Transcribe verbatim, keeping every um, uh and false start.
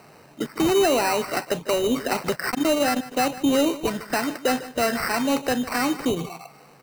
Materialized at the base of the Cumberland Plateau in southwestern Hamilton County.